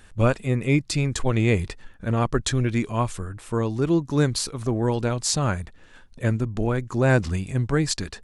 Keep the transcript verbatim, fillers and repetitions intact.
But in eighteen twenty-eight, an opportunity offered for a little glimpse of the world outside, and the boy gladly embraced it.